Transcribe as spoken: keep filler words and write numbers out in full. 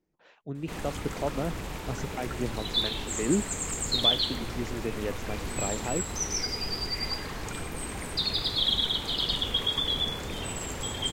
und nicht das bekomme, was ich eigentlich als Mensch will. Zum Beispiel in diesem Sinne jetzt meine Freiheit.